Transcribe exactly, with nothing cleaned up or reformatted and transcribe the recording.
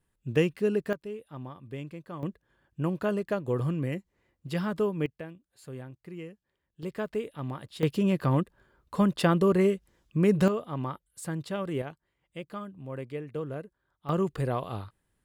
ᱫᱟᱹᱭᱠᱟᱹ ᱞᱮᱠᱟᱛᱮ, ᱟᱢᱟᱜ ᱵᱮᱝᱠ ᱮᱠᱟᱣᱩᱱᱴ ᱱᱚᱝᱠᱟ ᱞᱮᱠᱟ ᱜᱚᱲᱦᱚᱱ ᱢᱮ ᱡᱟᱦᱟᱸ ᱫᱚ ᱢᱤᱫᱴᱟᱝ ᱥᱚᱭᱝᱠᱨᱤᱭᱚ ᱞᱮᱠᱟᱛᱮ ᱟᱢᱟᱜ ᱪᱮᱠᱤᱝ ᱮᱠᱟᱣᱩᱱᱴ ᱠᱷᱚᱱ ᱪᱟᱸᱫᱳ ᱨᱮ ᱢᱤᱫᱷᱟᱣ ᱟᱢᱟᱜ ᱥᱟᱧᱪᱟᱣ ᱨᱮᱭᱟᱜ ᱮᱠᱟᱣᱩᱱᱴ ᱢᱚᱲᱮᱜᱮᱞ ᱰᱚᱞᱟᱨ ᱟᱹᱨᱩ ᱯᱷᱮᱨᱟᱣᱼᱟ ᱾